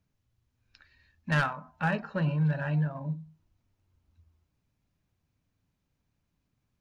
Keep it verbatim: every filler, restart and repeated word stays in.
Now, I claim that I know